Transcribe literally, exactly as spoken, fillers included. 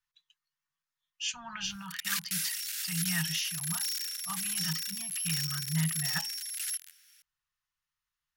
Soenen se noch hieltyd tegearre sjonge of wie dat ien kear mar net wer?